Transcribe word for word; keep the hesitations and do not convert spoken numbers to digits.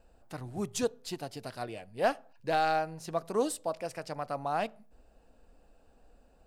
terwujud cita-cita kalian ya. Dan simak terus podcast Kacamata Mike